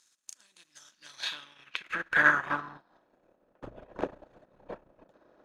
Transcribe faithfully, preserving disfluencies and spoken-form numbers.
I did not know how to prepare her.